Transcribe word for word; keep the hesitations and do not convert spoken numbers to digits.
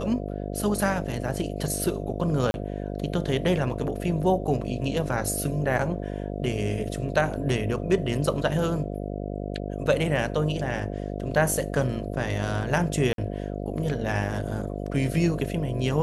sâu xa về giá trị thật sự của con người, thì tôi thấy đây là một cái bộ phim vô cùng ý nghĩa và xứng đáng để chúng ta để được biết đến rộng rãi hơn. Vậy nên là tôi nghĩ là chúng ta sẽ cần phải uh, lan truyền cũng như là uh, review cái phim này nhiều